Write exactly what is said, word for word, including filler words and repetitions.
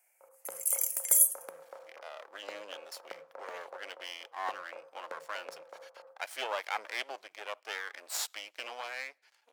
uh, reunion this week where we're going to be honoring one of our friends, and I feel like I'm able to get up there and speak in a way